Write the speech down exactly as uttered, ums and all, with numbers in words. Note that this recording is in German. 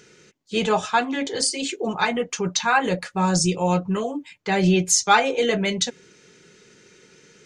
Jedoch handelt es sich um eine totale Quasiordnung, da je zwei Elemente